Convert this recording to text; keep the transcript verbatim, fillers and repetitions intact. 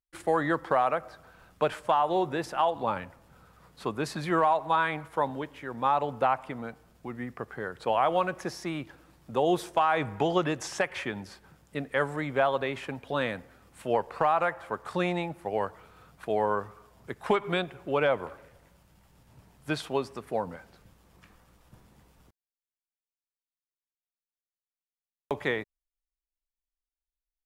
for your product, but follow this outline. So this is your outline from which your model document would be prepared. So I wanted to see those five bulleted sections in every validation plan for product, for cleaning, for, for equipment, whatever. This was the format. Okay.